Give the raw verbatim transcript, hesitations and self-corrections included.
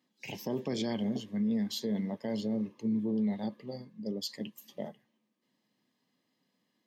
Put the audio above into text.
Rafel Pajares venia a ser en la casa el punt vulnerable de l'esquerp frare.